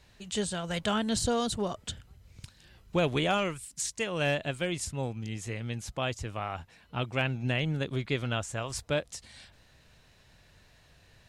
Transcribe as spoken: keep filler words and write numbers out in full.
Are they dinosaurs? What? Well, we are still a, a very small museum in spite of our, our grand name that we've given ourselves, but